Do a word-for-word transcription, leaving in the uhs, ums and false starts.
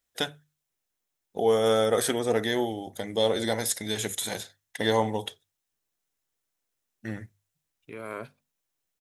ورئيس الوزراء جه وكان بقى رئيس جامعة اسكندرية، شفته ساعتها كان جاي هو ومراته. مم. يا